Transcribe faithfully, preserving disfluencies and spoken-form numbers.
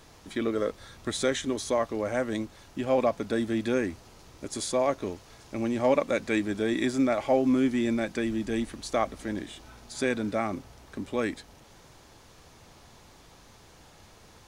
If you look at that processional cycle we're having, you hold up a D V D. It's a cycle. And when you hold up that D V D, isn't that whole movie in that D V D from start to finish? Said and done. Complete.